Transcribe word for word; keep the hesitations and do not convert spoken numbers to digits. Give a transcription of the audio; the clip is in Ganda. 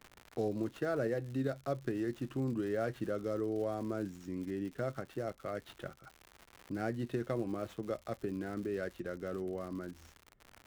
omukyala yaddira apo ey'ekitundu eya kiragala ow'amazzi ng'eriko akati aka kitaka n'agiteeka mu maaso ga apo ennamba eya kiragala ow'amazzi.